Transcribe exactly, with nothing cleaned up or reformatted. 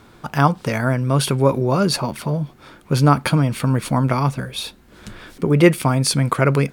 out there, and most of what was helpful was not coming from Reformed authors. But we did find some incredibly